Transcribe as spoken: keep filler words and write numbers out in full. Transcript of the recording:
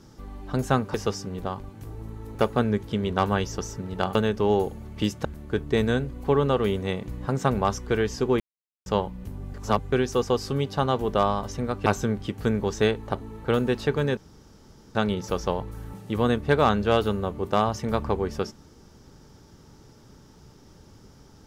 항상 갔었습니다. 답답한 느낌이 남아 있었습니다. 전에도 비슷한 그때는 코로나로 인해 항상 마스크를 쓰고 있어서 마스크를 써서 숨이 차나 보다 생각해 가슴 깊은 곳에 답. 그런데 최근에 증상이 있어서 이번엔 폐가 안 좋아졌나 보다 생각하고 있었습니다.